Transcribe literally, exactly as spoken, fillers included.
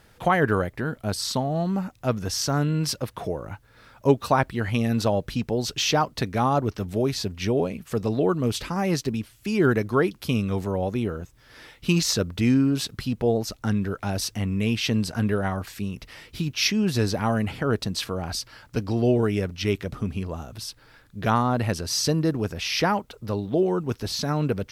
Choir director, a psalm of the sons of Korah. O clap your hands, all peoples, shout to God with the voice of joy, for the Lord Most High is to be feared, a great king over all the earth. He subdues peoples under us and nations under our feet. He chooses our inheritance for us, the glory of Jacob whom he loves. God has ascended with a shout, the Lord with the sound of a